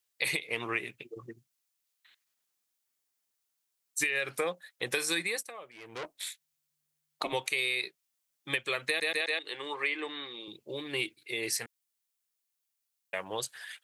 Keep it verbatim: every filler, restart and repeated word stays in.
en re- ¿cierto? Entonces hoy día estaba viendo como que me plantean en un reel un, un eh, escenario, digamos,